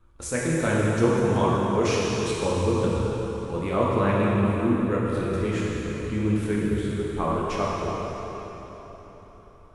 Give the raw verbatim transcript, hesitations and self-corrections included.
A second kind of joke for modern worship is called Buddha, or the outlining of rude representation of human figures with powdered chocolate.